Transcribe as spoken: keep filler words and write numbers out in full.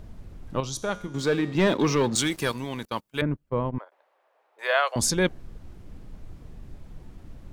Alors, j'espère que vous allez bien aujourd'hui, car nous, on est en pleine forme. Hier, on célèbre